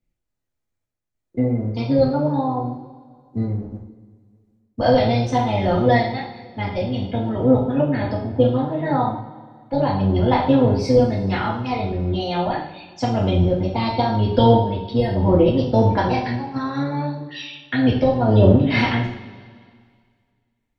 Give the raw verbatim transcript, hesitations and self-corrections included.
Ừ. dễ thương đúng không? Ừ. Bởi vậy nên sau này lớn lên á, mà thấy miền Trung lũ lụt nó lúc nào tôi cũng khuyên nó hết đó không? Tức là mình nhớ lại cái hồi xưa mình nhỏ, gia đình mình nghèo á, xong rồi mình được người ta cho mì tôm này kia, mà hồi đấy mì tôm cảm giác ăn nó ngon, ăn mì tôm mà giống như là ăn